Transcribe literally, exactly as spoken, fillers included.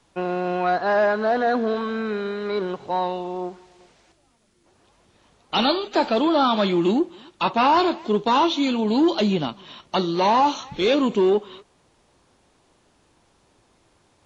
అనంత కరుణామయుడు అపార కృపాశీలుడు అయిన అల్లాహ్ పేరుతో